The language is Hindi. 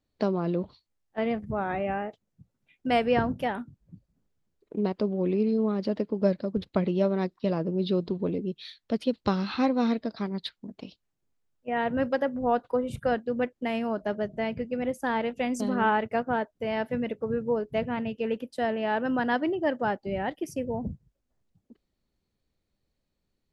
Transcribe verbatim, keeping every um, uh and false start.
दम आलू। अरे वाह यार, मैं भी आऊं क्या? मैं तो बोल ही रही हूँ, आजा, तेरे को घर का कुछ बढ़िया बना के खिला दूंगी जो तू बोलेगी। बस ये बाहर बाहर का खाना छोड़ दे। यार मैं पता बहुत कोशिश करती हूँ बट नहीं होता, पता है, क्योंकि मेरे सारे फ्रेंड्स चल, बाहर का खाते हैं, फिर मेरे को भी बोलते हैं खाने के लिए कि चल यार, मैं मना भी नहीं कर पाती हूँ यार किसी को।